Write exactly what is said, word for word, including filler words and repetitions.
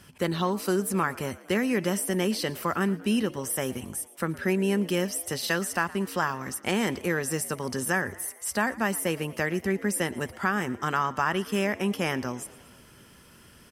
Then Whole Foods Market. They're your destination for unbeatable savings. From premium gifts to show-stopping flowers and irresistible desserts. Start by saving thirty-three percent with Prime on all body care and candles.